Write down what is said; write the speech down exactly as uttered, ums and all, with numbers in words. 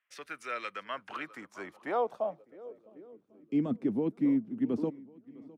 לעשות את זה על אדמה בריטית, זה הפתיע אותך? עם עקבות, כי בסוף...